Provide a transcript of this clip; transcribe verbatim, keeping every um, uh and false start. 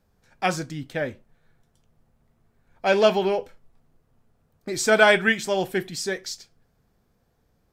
as a D K. I leveled up. It said I had reached level fifty-six.